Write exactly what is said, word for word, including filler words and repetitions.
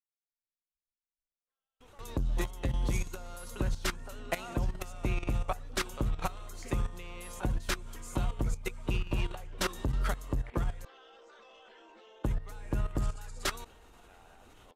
Jesus bless you. Ain't no mistake if I do. Sickness, I choose something sticky like glue. Crack it right.